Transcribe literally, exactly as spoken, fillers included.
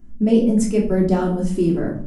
Mate and skipper down with fever.